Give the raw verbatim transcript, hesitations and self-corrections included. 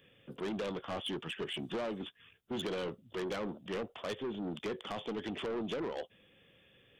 bring down the cost of your prescription drugs, who's going to bring down, you know, prices and get costs under control in general.